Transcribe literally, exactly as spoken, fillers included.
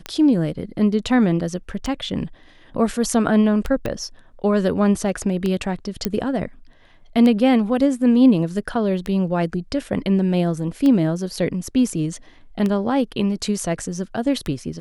accumulated and determined as a protection, or for some unknown purpose, or that one sex may be attractive to the other. And again, what is the meaning of the colors being widely different in the males and females of certain species, and alike in the two sexes of other species?